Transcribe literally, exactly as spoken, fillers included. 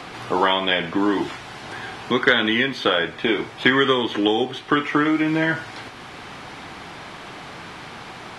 around that groove. Look on the inside too. See where those lobes protrude in there?